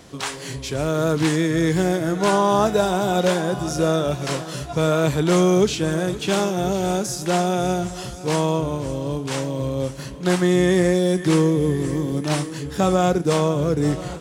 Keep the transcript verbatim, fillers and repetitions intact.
شبیه مادرت زهرا پهلو شکسته بابا، نمیدونم خبر داری